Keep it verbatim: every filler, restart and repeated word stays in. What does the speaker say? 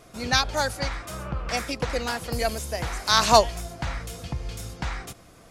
You're not perfect, and people can learn from your mistakes. I hope.